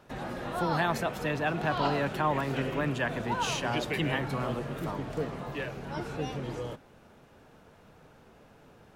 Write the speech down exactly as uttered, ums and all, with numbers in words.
Full house upstairs. Adam Papalia, Carl Langdon, Glenn Jakovich, uh, Kim Hagdorn on the phone. Yeah.